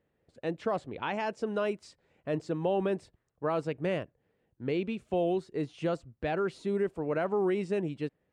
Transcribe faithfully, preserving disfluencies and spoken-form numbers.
And trust me, I had some nights and some moments where I was like, man, maybe Foles is just better suited for whatever reason. He just